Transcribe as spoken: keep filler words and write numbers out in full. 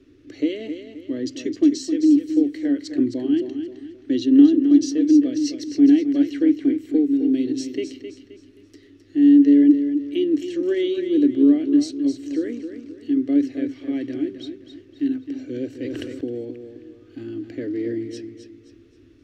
pair weighs two point seven four carats combined, measure nine point seven by six point eight by three point four millimetres thick, and they're an N three with a brightness of three, and both have high domes and are perfect for um, pair of earrings.